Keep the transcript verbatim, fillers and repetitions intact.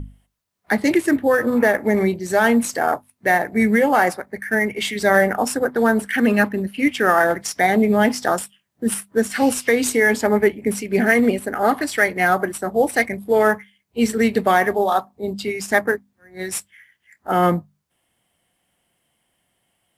I think it's important that when we design stuff that we realize what the current issues are and also what the ones coming up in the future are, expanding lifestyles. This, this whole space here, and some of it you can see behind me, it's an office right now, but it's the whole second floor, easily dividable up into separate areas. Um,